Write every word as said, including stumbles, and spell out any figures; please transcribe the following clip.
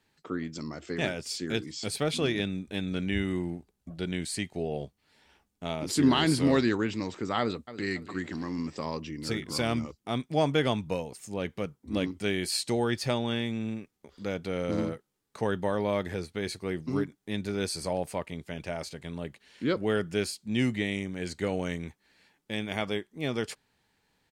Creed's in my favorite yeah, it's, series, it's, especially in in the new the new sequel. Uh, See, series, mine's so. more the originals because I was a big Greek and Roman mythology nerd. See, so I'm, I'm well, I'm big on both. Like, but mm-hmm. like the storytelling that uh, mm-hmm. Cory Barlog has basically mm-hmm. written into this is all fucking fantastic, and like yep. where this new game is going, and how they, you know, they're